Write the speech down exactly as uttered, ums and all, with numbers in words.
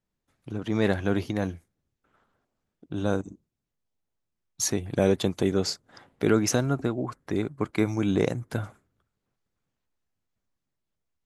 La primera, la original. La, sí, la del ochenta y dos. Pero quizás no te guste porque es muy lenta.